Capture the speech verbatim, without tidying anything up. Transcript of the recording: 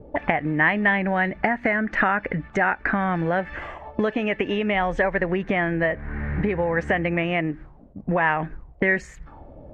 at nine nine one f m talk dot com. Love looking at the emails over the weekend that people were sending me, and wow, there's